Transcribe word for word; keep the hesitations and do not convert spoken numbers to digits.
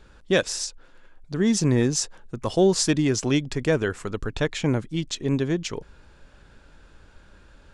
Yes. The reason is that the whole city is leagued together for the protection of each individual.